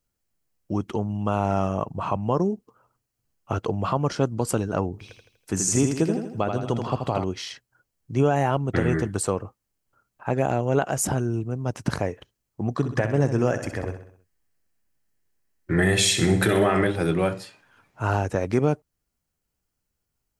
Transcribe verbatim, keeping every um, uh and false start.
وتقوم آه، محمره. هتقوم محمر شوية بصل الأول في الزيت كده، بعدين تقوم حاطه على الوش. دي بقى يا عم طريقة مم. البصارة. حاجة ولا أسهل مما تتخيل، وممكن تعملها دلوقتي كمان. ماشي، ممكن اقوم اعملها دلوقتي. هتعجبك.